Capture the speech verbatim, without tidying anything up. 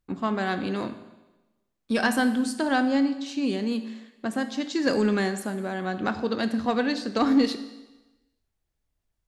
میخوام برم اینو، یا اصلا دوست دارم یعنی چی؟ یعنی مثلا چه چیز علوم انسانی برای من؟ من خودم انتخاب رشته دانش